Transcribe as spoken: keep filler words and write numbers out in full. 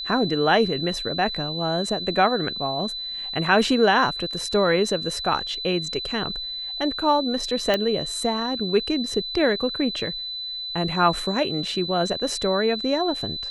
How delighted Miss Rebecca was at the government balls, and how she laughed at the stories of the Scotch aides-de-camp, and called Mister Sedley a sad, wicked, satirical creature, and how frightened she was at the story of the elephant.